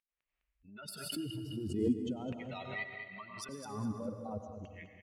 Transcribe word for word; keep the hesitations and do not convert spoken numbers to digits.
نثر کی حسب ذیل چار کتابیں منظر عام پر آ چکی ہیں۔